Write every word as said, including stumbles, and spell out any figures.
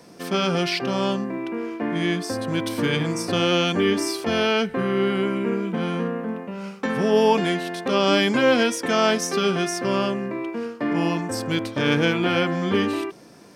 Verstand ist mit Finsternis verhüllet, wo nicht deines Geistes Hand uns mit hellem Licht